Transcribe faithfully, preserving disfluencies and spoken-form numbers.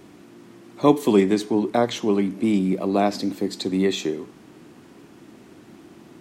Hopefully this will actually be a lasting fix to the issue.